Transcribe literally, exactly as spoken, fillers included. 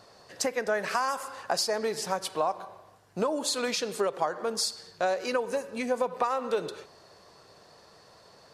taking down half assembly detached block. No solution for apartments. Uh, you know, th you have abandoned